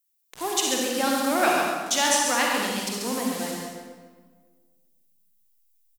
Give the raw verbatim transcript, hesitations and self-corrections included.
Portrait of a young girl just ripening into womanhood.